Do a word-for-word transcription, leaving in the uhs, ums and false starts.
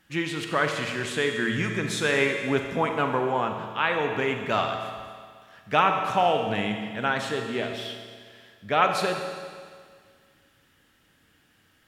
Jesus Christ is your Savior, you can say with point number one, I obeyed God. God called me, and I said yes. God said,